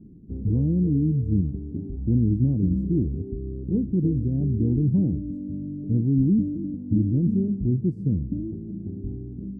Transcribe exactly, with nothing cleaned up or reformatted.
Brian Reed Junior, when he was not in school, worked with his dad building homes. Every week, the adventure was the same.